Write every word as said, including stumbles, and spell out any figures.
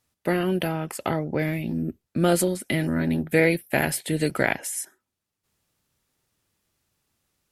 Brown dogs are wearing muzzles and running very fast through the grass.